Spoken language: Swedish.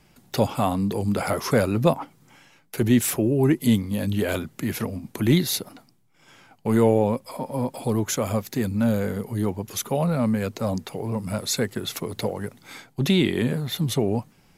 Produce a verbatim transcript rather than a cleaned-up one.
ta hand om det här själva. För vi får ingen hjälp ifrån polisen. Och jag har också haft inne och jobbat på Scania med ett antal av de här säkerhetsföretagen. Och det är som så